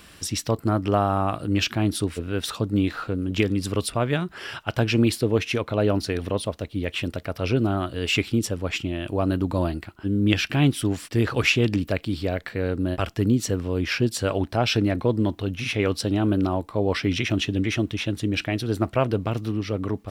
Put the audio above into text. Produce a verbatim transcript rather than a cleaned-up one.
jest istotna dla mieszkańców wschodnich dzielnic Wrocławia, a także miejscowości okalających Wrocław, takich jak Święta Katarzyna, Siechnice, właśnie Łany Długołęka. Mieszkańców tych osiedli, takich jak Partynice, Wojszyce, Ołtaszyn, Jagodno, to dzisiaj oceniamy na około sześćdziesiąt do siedemdziesięciu tysięcy mieszkańców. To jest naprawdę bardzo duża grupa